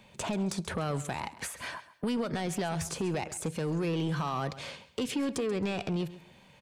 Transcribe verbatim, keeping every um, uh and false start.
ten to twelve reps. We want those last two reps to feel really hard. If you're doing it and you've